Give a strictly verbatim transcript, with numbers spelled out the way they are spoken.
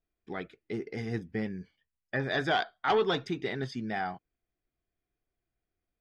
like it, it has been as as I I would like take the N F C now.